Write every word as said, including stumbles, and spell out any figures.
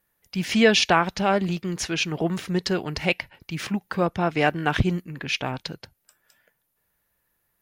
Die vier Starter liegen zwischen Rumpfmitte und Heck, die Flugkörper werden nach hinten gestartet.